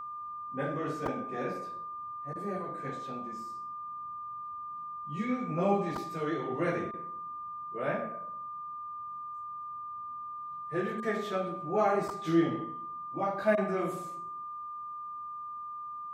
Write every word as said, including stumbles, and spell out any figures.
Members and guests, have you ever questioned this? You know this story already, right? Have you questioned what is dream? What kind of